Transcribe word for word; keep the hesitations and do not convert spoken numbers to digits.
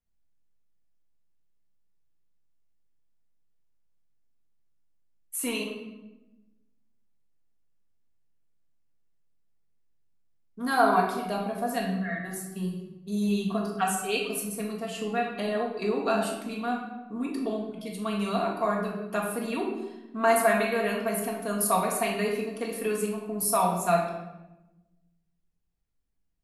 Sim. Não, aqui dá pra fazer no inverno, assim. E quando tá seco, assim, sem muita chuva, é, é o- eu acho o clima muito bom, porque de manhã acorda, tá frio, mas vai melhorando, vai esquentando, o sol vai saindo, aí fica aquele friozinho com sol, sabe?